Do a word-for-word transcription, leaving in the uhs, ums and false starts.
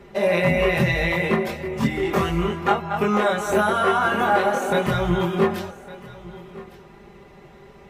जीवन अपना सारा सनम